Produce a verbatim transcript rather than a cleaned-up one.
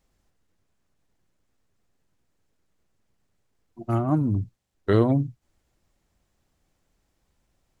Não, eu